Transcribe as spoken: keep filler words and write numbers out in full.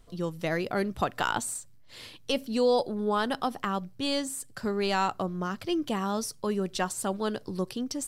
your very own podcasts. If you're one of our biz, career, or marketing gals, or you're just someone looking to